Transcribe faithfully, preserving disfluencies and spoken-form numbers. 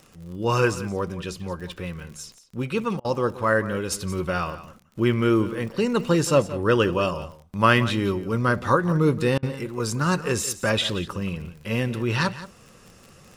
was more than just mortgage payments. We give him all the required notice to move out. We move and clean the place up really well. Mind you, when my partner moved in, it was not especially clean, and we have